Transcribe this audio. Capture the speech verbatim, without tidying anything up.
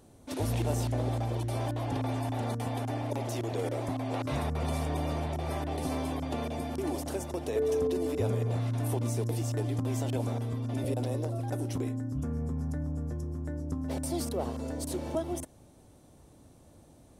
Transpiration. Anti-odeur. New Stress Protect de Nivea Men. Fournisseur officiel du Paris Saint-Germain. Nivea Men, à vous de jouer. Ce soir, ce poireau...